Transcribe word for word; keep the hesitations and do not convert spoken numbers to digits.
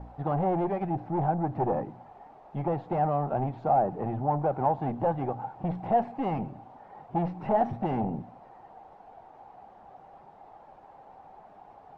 He's going, hey, maybe I can do three hundred today. You guys stand on, on each side, and he's warmed up, and all of a sudden he does it. You go, he's testing. He's testing.